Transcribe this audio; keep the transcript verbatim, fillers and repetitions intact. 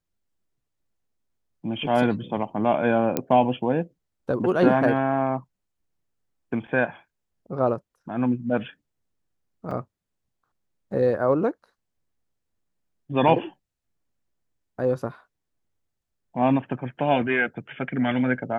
مش عارف اكسجين. بصراحة، لا هي صعبة شوية. طب بس قول اي يعني حاجة. آه، تمساح. غلط. مع انه مش بري. اه. إيه اقول لك. اقول. زرافة. ايوه صح. اه انا افتكرتها دي، كنت فاكر المعلومة دي كانت